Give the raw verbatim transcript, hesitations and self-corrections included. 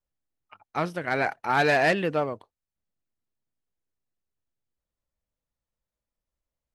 قصدك على على اقل درجة.